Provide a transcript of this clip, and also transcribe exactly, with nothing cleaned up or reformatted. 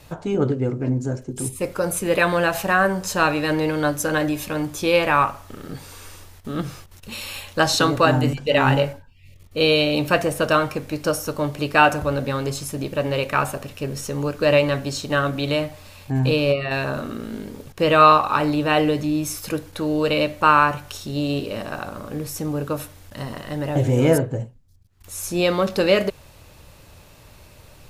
O devi organizzarti tu? Se consideriamo la Francia, vivendo in una zona di frontiera, mm, mm, lascia un po' a Dipende. Eh. desiderare. E infatti è stato anche piuttosto complicato quando abbiamo deciso di prendere casa perché Lussemburgo era inavvicinabile, Eh. e, ehm, però a livello di strutture, parchi, eh, Lussemburgo f- è, è È meraviglioso. verde. Sì, è molto verde.